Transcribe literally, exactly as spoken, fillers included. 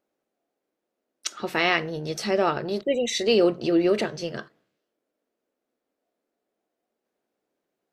好烦呀！你你猜到了，你最近实力有有有长进啊。